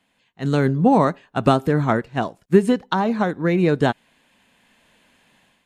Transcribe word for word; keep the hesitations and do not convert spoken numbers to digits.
and learn more about their heart health. Visit i heart radio dot com.